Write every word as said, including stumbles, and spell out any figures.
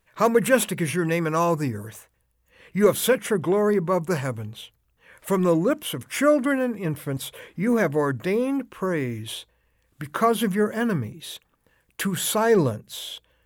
How majestic is your name in all the earth! You have set your glory above the heavens. From the lips of children and infants you have ordained praise because of your enemies, to silence